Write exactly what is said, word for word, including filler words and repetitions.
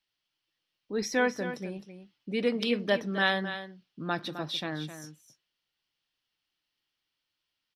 We certainly didn't give that man much of a chance.